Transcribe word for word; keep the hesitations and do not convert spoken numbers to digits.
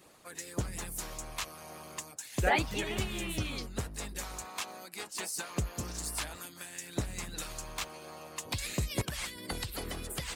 Daiquiri!